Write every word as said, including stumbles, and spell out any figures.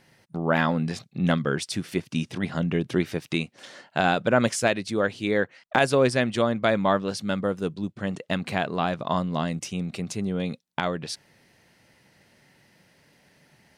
round numbers, two fifty, three hundred, three fifty. Uh, but I'm excited you are here. As always, I'm joined by a marvelous member of the Blueprint MCAT Live online team, continuing our discussion.